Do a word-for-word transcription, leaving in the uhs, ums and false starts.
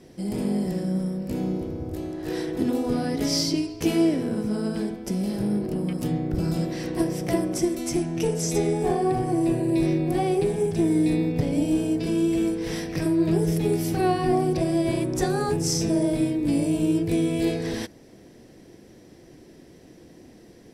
And what does she give a damn about? I've got two tickets to Iron Maiden, baby. Come with me Friday, don't say maybe.